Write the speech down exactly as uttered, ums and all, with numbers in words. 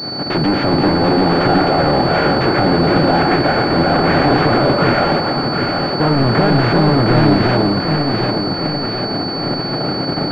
to do something a little more hostile, to kind of come back in that way. Well, you've got some of them.